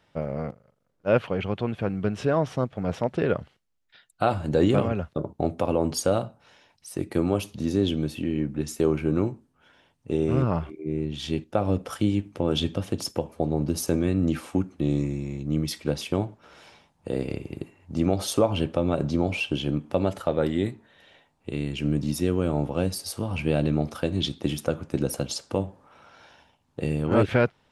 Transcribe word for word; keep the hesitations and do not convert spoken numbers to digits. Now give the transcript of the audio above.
Euh, Là, il faudrait que je retourne faire une bonne séance hein, pour ma santé, là. Ah, C'est pas d'ailleurs, mal. en parlant de ça, c'est que moi, je te disais, je me suis blessé au genou et, Ah, et j'ai pas repris, pe- j'ai pas fait de sport pendant deux semaines, ni foot, ni, ni musculation. Et dimanche soir, j'ai pas mal, dimanche, j'ai pas mal travaillé et je me disais, ouais, en vrai, ce soir, je vais aller m'entraîner. J'étais juste à côté de la salle de sport. Et ah, ouais, fais, at-